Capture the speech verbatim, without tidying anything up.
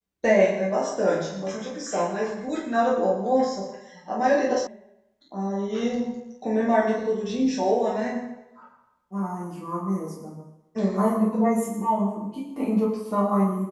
Tem, tem bastante, bastante opção. Mas duro que na hora do almoço, a maioria das. Aí, comer marmita todo dia enjoa, né? Ah, enjoa mesmo. Ai, Hum. muito mais bom. O que que tem de opção aí?